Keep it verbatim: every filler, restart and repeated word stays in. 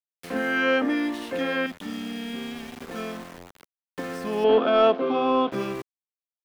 für mich gegeben, so erfordert